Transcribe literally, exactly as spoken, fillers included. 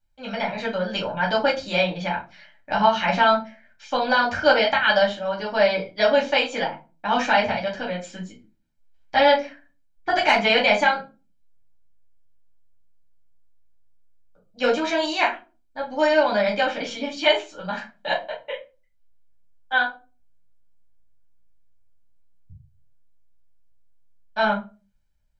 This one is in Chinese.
你们两个是轮流嘛，都会体验一下。然后海上风浪特别大的时候，就会人会飞起来，然后摔起来就特别刺激。但是它的感觉有点像有救生衣啊，那不会游泳的人掉水直接淹死吗？嗯嗯